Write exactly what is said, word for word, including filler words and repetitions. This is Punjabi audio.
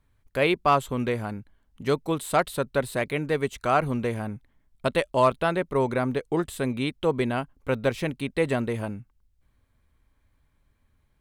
ਕਈ ਪਾਸ ਹੁੰਦੇ ਹਨ ਜੋ ਕੁੱਲ ਸੱਠ ਸੱਤਰ ਸੈਕੰਡ ਦੇ ਵਿਚਕਾਰ ਹੁੰਦੇ ਹਨ ਅਤੇ ਔਰਤਾਂ ਦੇ ਪ੍ਰੋਗਰਾਮ ਦੇ ਉਲਟ ਸੰਗੀਤ ਤੋਂ ਬਿਨਾਂ ਪ੍ਰਦਰਸ਼ਨ ਕੀਤੇ ਜਾਂਦੇ ਹਨ।